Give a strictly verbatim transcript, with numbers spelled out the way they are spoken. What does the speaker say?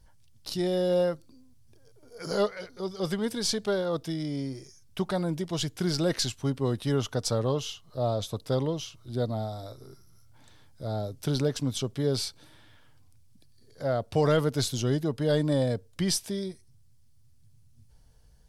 Και ο, ο, ο Δημήτρης είπε ότι του έκανε εντύπωση τρεις λέξεις που είπε ο κύριος Κατσαρός α, στο τέλος, για να, α, τρεις λέξεις με τις οποίες α, πορεύεται στη ζωή του, η οποία είναι πίστη,